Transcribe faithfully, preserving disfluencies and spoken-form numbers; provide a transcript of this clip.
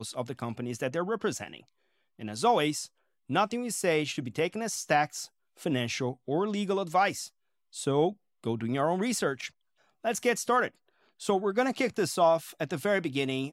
of the companies that they're representing. And as always, nothing we say should be taken as tax, financial, or legal advice. So go do your own research. Let's get started. So we're going to kick this off at the very beginning